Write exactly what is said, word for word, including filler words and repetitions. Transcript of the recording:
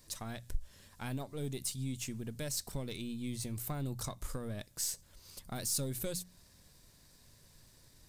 type and upload it to YouTube with the best quality using Final Cut Pro X. Alright, so first